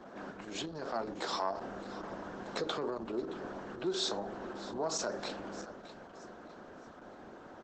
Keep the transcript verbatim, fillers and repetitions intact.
du Général Gras, quatre-vingt-deux deux cents Moissac.